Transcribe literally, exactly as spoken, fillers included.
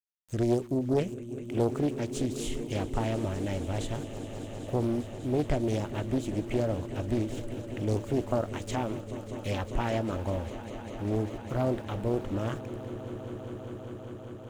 Rio Ugwe lokri achich e apaya ma Naivasha. Kuom mita mia abich gi piero abich lokri kor acham e apaya ma Ngong. Wuok round about ma